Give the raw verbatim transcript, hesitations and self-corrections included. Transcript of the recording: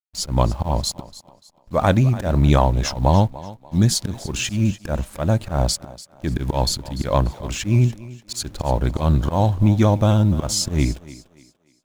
سمان هاست و علی در میان شما مثل خورشید در فلک است که به واسطه آن خورشید ستارگان راه می‌یابند و سیر